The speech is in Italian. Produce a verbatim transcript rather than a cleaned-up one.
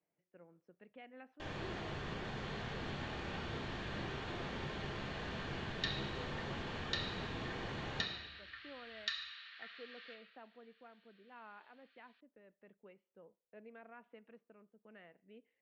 Stronzo, perché nella sua testa situazione, è quello che sta un po' di qua, un po' di là. A me piace pe per questo. Rimarrà sempre stronzo con Harry.